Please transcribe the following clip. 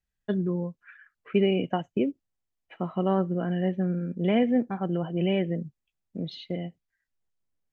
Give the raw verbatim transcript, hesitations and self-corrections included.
شد و- وفي تعصيب. فخلاص بقى انا لازم لازم اقعد لوحدي، لازم. مش